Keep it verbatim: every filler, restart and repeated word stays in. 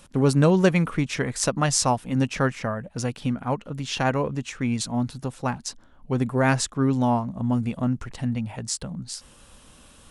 There was no living creature except myself in the churchyard as I came out of the shadow of the trees onto the flat, where the grass grew long among the unpretending headstones.